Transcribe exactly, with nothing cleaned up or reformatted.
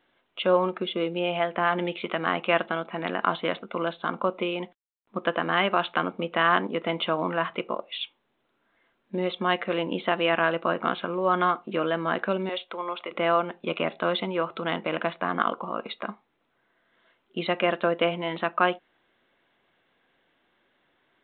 Joan kysyi mieheltään, miksi tämä ei kertonut hänelle asiasta tullessaan kotiin, mutta tämä ei vastannut mitään, joten Joan lähti pois. Myös Michaelin isä vieraili poikansa luona, jolle Michael myös tunnusti teon ja kertoi sen johtuneen pelkästään alkoholista. Isä kertoi tehneensä kaikki